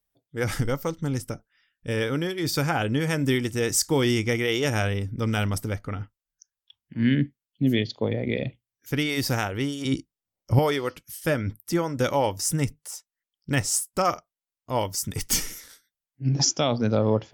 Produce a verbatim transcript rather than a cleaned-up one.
Vi har, vi har följt med en lista. Eh, och nu är det ju så här. Nu händer det lite skojiga grejer här i de närmaste veckorna. Mm, nu blir det skojiga grejer. För det är ju så här. Vi har ju vårt femtionde avsnitt. Nästa avsnitt. Nästa avsnitt av vårt